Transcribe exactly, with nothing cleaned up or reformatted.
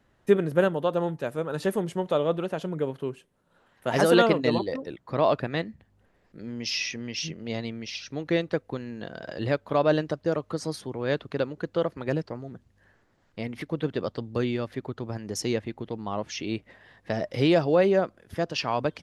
بالنسبه لي الموضوع ده ممتع، فاهم؟ انا شايفه مش ممتع لغايه دلوقتي عشان ما جربتوش، عايز فحاسس اقول ان لك انا لو ان ال- جربته. القراءه كمان مش مش يعني مش ممكن انت تكون اللي هي القراءه بقى اللي انت بتقرا قصص وروايات وكده، ممكن تقرا في مجالات عموما. يعني في كتب بتبقى طبيه، في كتب هندسيه، في كتب معرفش ايه. فهي هوايه فيها تشعبات